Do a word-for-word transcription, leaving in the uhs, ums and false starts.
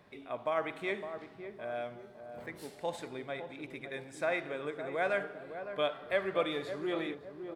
A barbecue. Um, I think we'll possibly might be eating it inside by the look of the weather, but everybody is really